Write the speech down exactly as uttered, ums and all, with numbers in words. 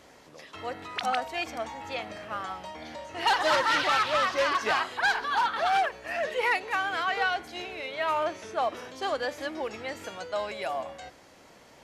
我呃追求是健康，这个计划不用先讲。健康，然后又要均匀，又要瘦，所以我的食谱里面什么都有。